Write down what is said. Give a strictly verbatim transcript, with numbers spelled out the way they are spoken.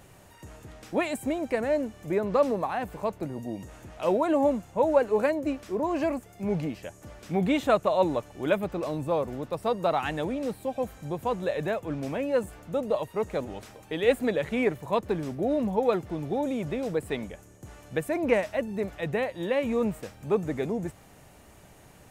واسمين كمان بينضموا معاه في خط الهجوم، أولهم هو الأوغندي روجرز موجيشا. موجيشا تألق ولفت الأنظار وتصدر عناوين الصحف بفضل أدائه المميز ضد أفريقيا الوسطى. الاسم الأخير في خط الهجوم هو الكونغولي ديو باسينجا. باسينجا قدم أداء لا ينسى ضد جنوب